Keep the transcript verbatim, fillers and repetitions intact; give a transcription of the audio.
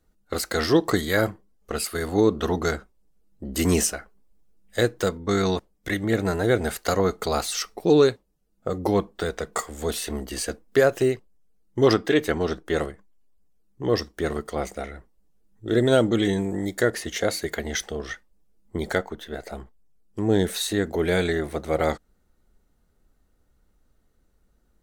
Расскажу-ка я про своего друга Дениса. Это был примерно, наверное, второй класс школы. Год этак восемьдесят пятый. Может, третий, а может, первый. Может, первый класс даже. Времена были не как сейчас, и, конечно, уже не как у тебя там. Мы все гуляли во дворах